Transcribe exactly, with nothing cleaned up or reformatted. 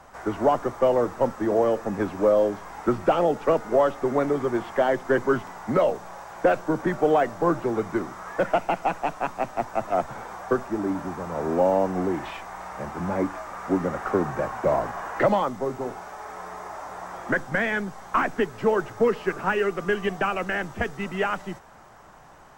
Does Rockefeller pump the oil from his wells? Does Donald Trump wash the windows of his skyscrapers? No. That's for people like Virgil to do. Hercules is on a long leash, and tonight we're going to curb that dog. Come on, Virgil. McMahon, I think George Bush should hire the million-dollar man, Ted DiBiase.